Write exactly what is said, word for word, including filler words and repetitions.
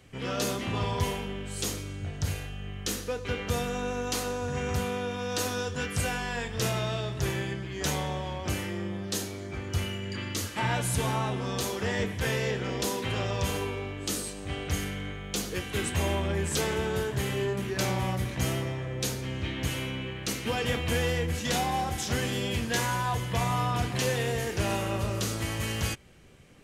the most, but the bird that sang love in your ear has swallowed a fatal dose. If there's poison in your cup, when you pick your tree now, bark it up.